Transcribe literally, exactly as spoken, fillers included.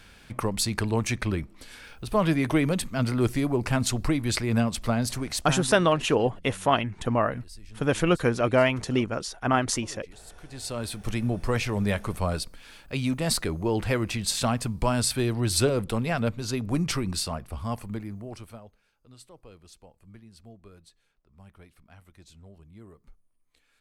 Crops ecologically. As part of the agreement, Andalusia will cancel previously announced plans to expand... I shall send on shore, if fine, tomorrow, for the feluccas are going to leave us, and I'm seasick. Criticised for putting more pressure on the aquifers. A UNESCO World Heritage Site and Biosphere Reserve, Doñana, is a wintering site for half a million waterfowl and a stopover spot for millions more birds that migrate from Africa to northern Europe.